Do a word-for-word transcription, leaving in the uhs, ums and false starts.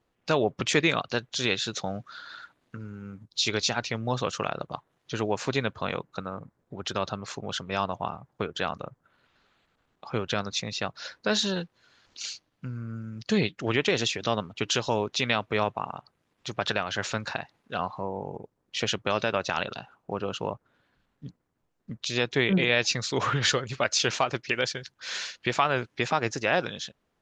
但我不确定啊，但这也是从嗯几个家庭摸索出来的吧。就是我附近的朋友，可能我知道他们父母什么样的话，会有这样的会有这样的倾向。但是嗯，对，我觉得这也是学到的嘛，就之后尽量不要把就把这两个事儿分开，然后确实不要带到家里来，或者说你直接对 嗯，A I 倾诉，或者说你把气儿发在别的身上，别发在别发给自己爱的人身上。